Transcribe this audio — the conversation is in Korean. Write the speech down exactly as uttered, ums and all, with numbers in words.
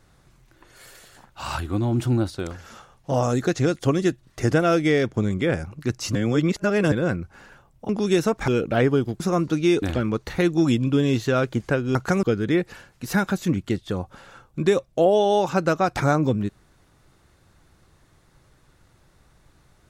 아, 이건 엄청났어요. 아, 그러니까 제가 저는 이제 대단하게 보는 게 그러니까 진행이 시작에는 한국에서 그 라이벌 국서 감독이 네. 뭐 태국, 인도네시아, 기타 그 각한 것들이 생각할 수는 있겠죠. 근데 어 하다가 당한 겁니다.